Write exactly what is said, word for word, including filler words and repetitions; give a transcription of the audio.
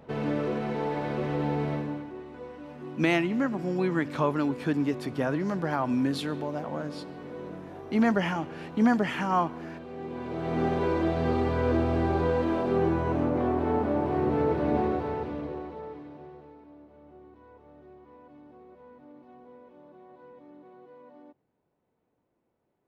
Man, you remember when we were in Covenant, we couldn't get together? You remember how miserable that was? You remember how, you remember how